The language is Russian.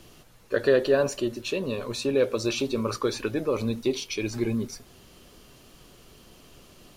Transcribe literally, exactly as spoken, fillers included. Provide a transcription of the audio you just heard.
Как и океанские течения, усилия по защите морской среды должны течь через границы.